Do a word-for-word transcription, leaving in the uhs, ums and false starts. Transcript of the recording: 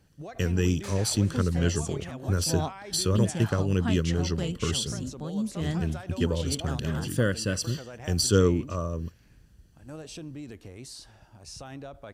and they all seem kind of miserable. And I said, so I don't think I want to be a miserable person and, and give all this time to energy. Fair assessment. And so, um, I know that shouldn't be the case. I signed up. I